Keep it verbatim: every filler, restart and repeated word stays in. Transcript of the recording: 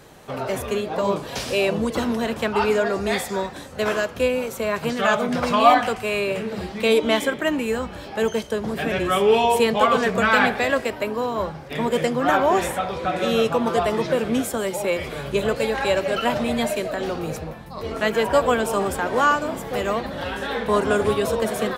Escrito, eh, muchas mujeres que han vivido lo mismo, de verdad que se ha generado un movimiento que, que me ha sorprendido, pero que estoy muy feliz. Siento con el corte de mi pelo que tengo, como que tengo una voz y como que tengo permiso de ser, y es lo que yo quiero, que otras niñas sientan lo mismo. Francesco con los ojos aguados, pero por lo orgulloso que se siente.